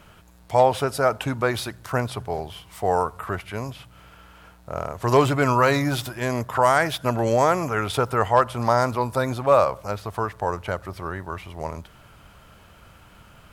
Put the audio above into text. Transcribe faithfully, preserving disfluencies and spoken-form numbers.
Paul sets out two basic principles for Christians. Uh, for those who have been raised in Christ, number one, they're to set their hearts and minds on things above. That's the first part of chapter three, verses one and two.